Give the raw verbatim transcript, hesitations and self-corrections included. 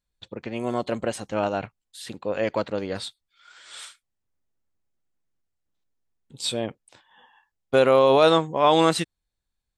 porque ninguna otra empresa te va a dar cinco, eh, cuatro días. Sí, pero bueno, aún así